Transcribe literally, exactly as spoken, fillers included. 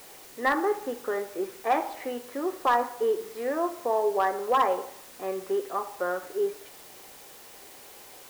Number sequence is S three two five eight zero four one Y and date of birth is